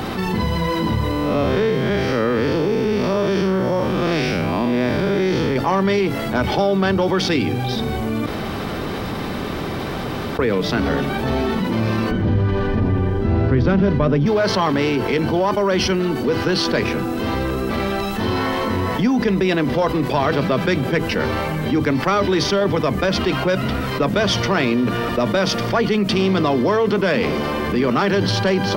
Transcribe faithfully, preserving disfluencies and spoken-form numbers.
Army at home and overseas. Rio Center. Presented by the U S Army in cooperation with this station. You can be an important part of the big picture. You can proudly serve with the best equipped, the best trained, the best fighting team in the world today, the United States